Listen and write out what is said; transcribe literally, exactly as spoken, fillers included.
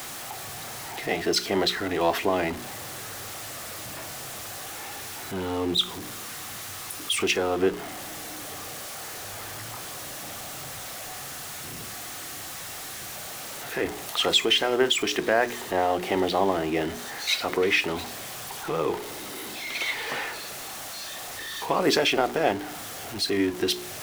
Okay, so this camera is currently offline. Um, so switch out of it. Okay, so I switched out of it, switched it back. Now the camera's online again. It's operational. Hello. Quality's actually not bad. Let's see this